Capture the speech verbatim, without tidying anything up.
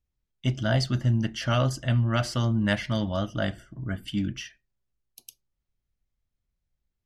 It lies within the Charles M. Russell National Wildlife Refuge.